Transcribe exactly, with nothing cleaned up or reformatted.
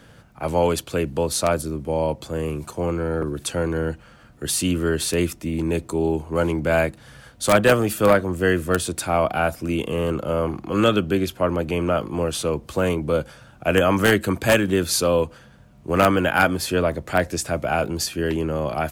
I've always played both sides of the ball, playing corner, returner, receiver, safety, nickel, running back. So I definitely feel like I'm a very versatile athlete. And um, another biggest part of my game, not more so playing, but I, I'm very competitive. So when I'm in an atmosphere, like a practice type of atmosphere, you know, I